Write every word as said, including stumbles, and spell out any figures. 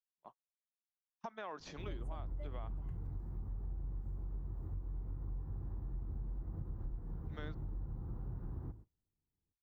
啊，他们要是情侣的话，对吧？没。